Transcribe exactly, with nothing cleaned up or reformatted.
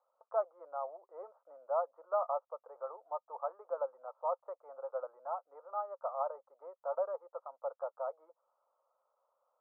ಇದಕ್ಕಾಗಿ ನಾವು ಏಮ್ಸ್ನಿಂದ ಜಿಲ್ಲಾ ಆಸ್ಪತ್ರೆಗಳು ಮತ್ತು ಹಳ್ಳಿಗಳಲ್ಲಿನ ಸ್ವಾಸ್ಥ್ಯ ಕೇಂದ್ರಗಳಲ್ಲಿನ ನಿರ್ಣಾಯಕ ಆರೈಕೆಗೆ ತಡೆರಹಿತ ಸಂಪರ್ಕಕ್ಕಾಗಿ